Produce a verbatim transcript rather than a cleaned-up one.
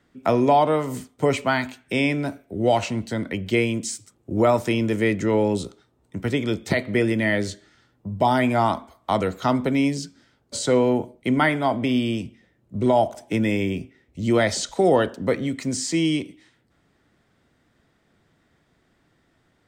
A lot of pushback in Washington against wealthy individuals, in particular tech billionaires, buying up other companies. So it might not be blocked in a U S court, but you can see